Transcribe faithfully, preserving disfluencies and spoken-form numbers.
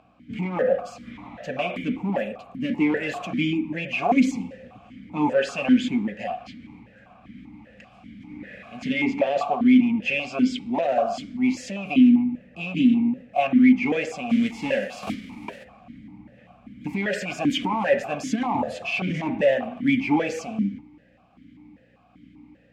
Hear this, to make the point that there is to be rejoicing over sinners who repent. In today's gospel reading, Jesus was receiving, eating, and rejoicing with sinners. The Pharisees and scribes themselves should have been rejoicing